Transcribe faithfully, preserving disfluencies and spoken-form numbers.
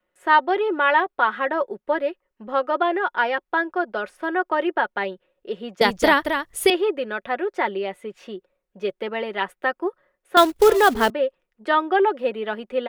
ସାବରିମାଳା ପାହାଡ଼ ଉପରେ ଭଗବାନ ଆୟାପ୍ପାଙ୍କ ଦର୍ଶନ କରିବା ପାଇଁ ଏହି ଯାତ୍ରା ସେହି ଦିନଠାରୁ ଚାଲି ଆସିଛି, ଯେତେବେଳେ ରାସ୍ତାକୁ ସମ୍ପୂର୍ଣ୍ଣ ଭାବେ ଜଙ୍ଗଲ ଘେରି ରହିଥିଲା।